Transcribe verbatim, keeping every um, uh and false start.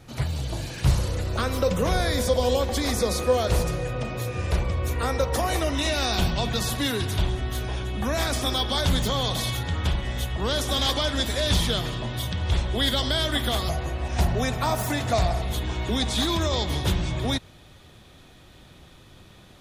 And the grace of our Lord Jesus Christ and the koinonia of the Spirit rest and abide with us. Rest and abide with Asia, with America, with Africa, with Europe, with